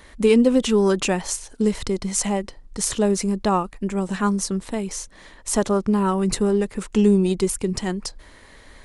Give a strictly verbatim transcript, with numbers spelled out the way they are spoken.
The individual addressed lifted his head, disclosing a dark and rather handsome face, settled now into a look of gloomy discontent.